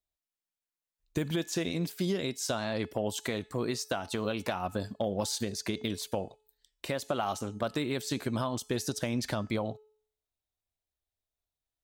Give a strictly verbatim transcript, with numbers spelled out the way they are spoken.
Det blev til en fire et sejr i Portugal på Estádio Algarve over svenske Elfsborg. Kasper Larsen, var det F C Københavns bedste træningskamp i år?